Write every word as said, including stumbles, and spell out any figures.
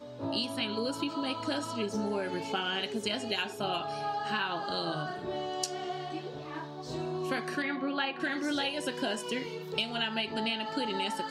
East Saint Louis people make custard is more refined, because yesterday I saw how uh, for creme brulee, creme brulee is a custard, and when I make banana pudding, that's a